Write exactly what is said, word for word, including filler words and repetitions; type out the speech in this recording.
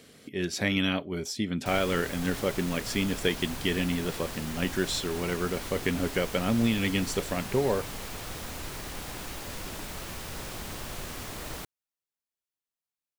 is hanging out with Steven Tyler, and they're fucking like seeing if they could get any of the fucking nitrous or whatever to fucking hook up, and I'm leaning against the front door.